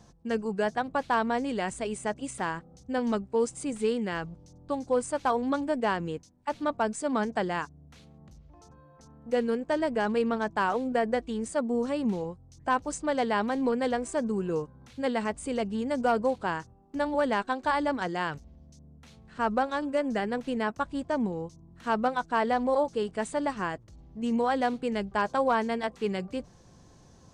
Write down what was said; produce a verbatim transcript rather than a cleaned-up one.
Nag-ugat ang patama nila sa isa't isa, nang mag-post si Zainab, tungkol sa taong manggagamit, at mapagsamantala. Ganun talaga, may mga taong dadating sa buhay mo, tapos malalaman mo na lang sa dulo, na lahat sila ginagago ka, nang wala kang kaalam-alam. Habang ang ganda ng pinapakita mo, habang akala mo okay ka sa lahat, di mo alam pinagtatawanan at pinagtit